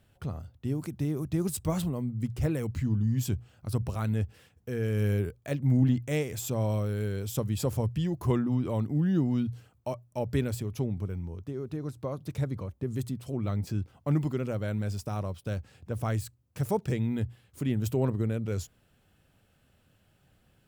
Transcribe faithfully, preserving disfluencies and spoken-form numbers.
Klar. Det er jo det er jo, det er jo et spørgsmål om, vi kan lave pyrolyse, altså brænde øh, alt muligt af, så, øh, så vi så får biokul ud og en olie ud, og, og binder C O to på den måde. Det er jo, det er jo et spørgsmål. Det kan vi godt. Det er vist i utrolig lang tid. Og nu begynder der at være en masse startups, der, der faktisk kan få pengene, fordi investorerne begynder at deres